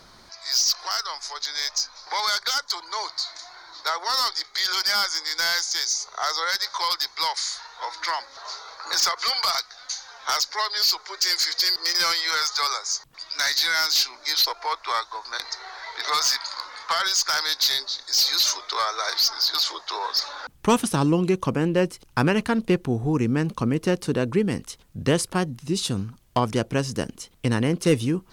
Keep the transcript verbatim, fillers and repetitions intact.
It's quite unfortunate, but we are glad to note that one of the billionaires in the United States has already called the bluff of Trump. Mister Bloomberg has promised to put in fifteen million U S dollars. Nigerians should give support to our government because the Paris climate change is useful to our lives, it's useful to us. Professor Alonge commended American people who remain committed to the agreement despite the decision of their president. In an interview